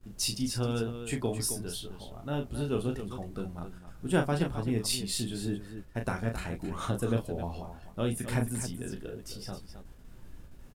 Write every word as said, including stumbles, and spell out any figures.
骑机车去公司的时候啊，那不是有时候停红灯吗？我居然发现旁边的骑士就是还打开台鼓，然后在那边滑滑滑，然后一直看自己的这个迹象。